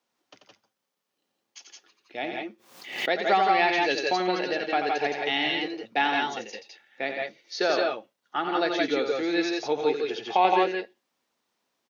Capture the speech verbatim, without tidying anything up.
Okay? Write the following reactions as formulas, identify the type, and balance it. Okay? So, I'm going to let you go through this. Hopefully, just pause it.